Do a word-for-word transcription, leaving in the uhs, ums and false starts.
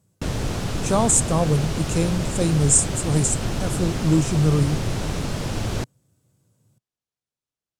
Charles Darwin became famous for his evolutionary